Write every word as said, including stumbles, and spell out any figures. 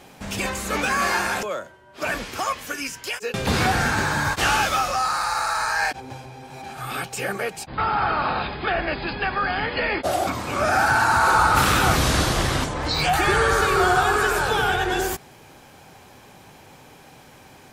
Kick some ass! But I'm pumped for these kids. I'm alive! Ah, damn it! Ah, man, this is never ending! Ah, yeah!